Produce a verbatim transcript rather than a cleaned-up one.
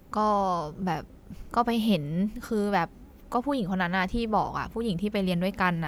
ก็แบบก็ไปเห็นคือแบบก็ผู้หญิงคนนั้นน่ะที่บอกอ่ะผู้หญิงที่ไปเรียนด้วยกันน่ะ